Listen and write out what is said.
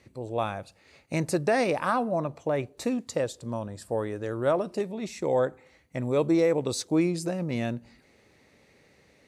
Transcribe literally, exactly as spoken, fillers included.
people's lives. And today I want to play two testimonies for you. They're relatively short and we'll be able to squeeze them in.